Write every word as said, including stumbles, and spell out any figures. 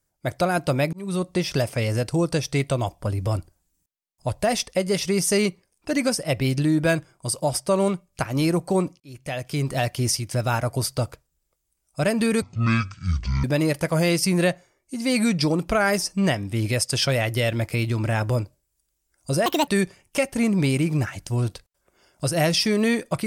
Megtalálta megnyúzott és lefejezett holttestét a nappaliban. A test egyes részei pedig az ebédlőben, az asztalon, tányérokon ételként elkészítve várakoztak. A rendőrök még időben értek a helyszínre, így végül John Price nem végezte saját gyermekei gyomrában. Az elkövető Catherine Mary Knight volt. Az első nő, aki